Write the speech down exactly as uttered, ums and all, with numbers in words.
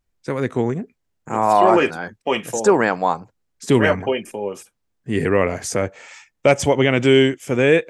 Is that what they're calling it? Oh, surely it's point four. It's still round one. Still round, round point five. Yeah, righto. So that's what we're going to do for there.